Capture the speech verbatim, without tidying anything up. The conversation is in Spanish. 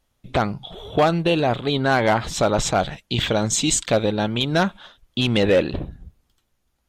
Están Juan de Larrinaga Salazar y Francisca de la Mina y Medel.